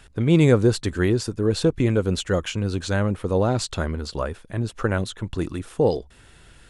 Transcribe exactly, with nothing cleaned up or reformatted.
The meaning of this decree is that the recipient of instruction is examined for the last time in his life and is pronounced completely full.